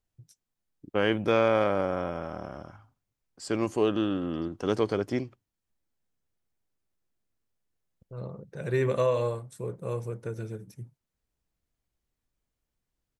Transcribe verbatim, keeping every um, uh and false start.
اللعيب ده سنه فوق ال تلاتة وتلاتين. اه تقريبا اه اه فوت اه فوت تلاتة وتلاتين.